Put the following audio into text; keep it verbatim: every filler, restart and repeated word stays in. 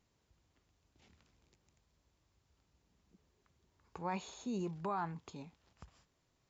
плохие банки